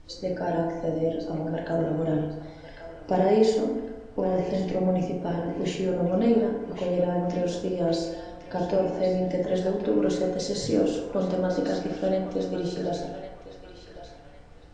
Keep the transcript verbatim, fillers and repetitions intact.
de cara a acceder ao mercado laboral. Para iso, o Centro Municipal Uxío Nogueira acollerá entre os días catorce e vinte e tres de outubro sete sesións con temáticas diferentes dirixidas